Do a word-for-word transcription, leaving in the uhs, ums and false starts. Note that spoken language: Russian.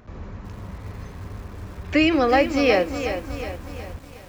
Ты молодец.